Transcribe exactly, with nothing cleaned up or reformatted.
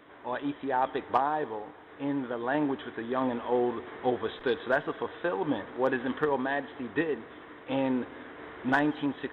or Ethiopic Bible in the language which the young and old overstood. So that's a fulfillment, what His Imperial Majesty did in nineteen sixty.